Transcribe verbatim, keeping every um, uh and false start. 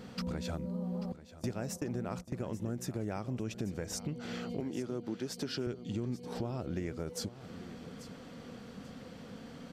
Sprechern. Sie reiste in den achtziger und neunziger Jahren durch den Westen, um ihre buddhistische Yun Hua-Lehre zu